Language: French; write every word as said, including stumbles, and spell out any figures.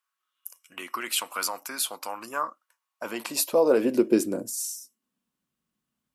Les collections présentées sont en lien avec l'histoire de la ville de Pézenas.